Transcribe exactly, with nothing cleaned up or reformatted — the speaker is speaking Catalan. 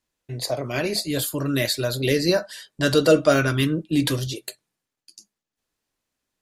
Dins armaris i es forneix l'església de tot el parament litúrgic.